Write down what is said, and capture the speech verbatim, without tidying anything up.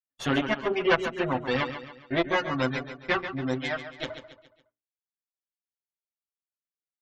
Sur les quatre milliards supplémentaires, l'État n'en avait qu'un de manière directe.